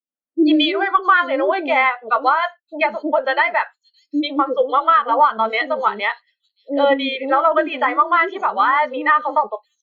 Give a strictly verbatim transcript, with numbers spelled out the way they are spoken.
ยินดีด้วยมากๆเลยนะเว้ยแกแบบว่าแกสมควรจะได้แบบมีความสุขมากๆแล้วอ่ะตอนเนี้ยจังหวะเนี้ยเออดีแล้วเราก็ดีใจมากๆที่แบบว่านีน่าเขาตอบตก